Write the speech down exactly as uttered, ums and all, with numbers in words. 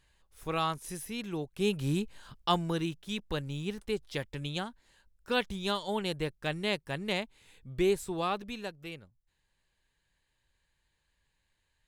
फ्रांसीसी लोकें गी अमरीकी पनीर ते चटनियां घटिया होने दे कन्नै-कन्नै बेसोआद बी लगदे न।